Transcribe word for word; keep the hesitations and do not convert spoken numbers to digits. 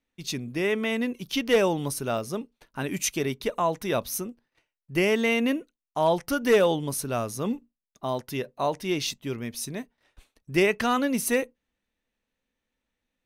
için D M'nin iki D olması lazım. Hani üç kere iki altı yapsın. D L'nin altı D olması lazım. altıya, altıya eşitliyorum hepsini. D K'nın ise